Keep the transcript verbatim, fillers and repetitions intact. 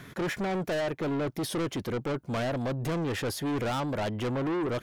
कृष्णान तयार केल्लो तिसरो चित्रपट म्हळ्यार मध्यम यशस्वी राम राज्यमलू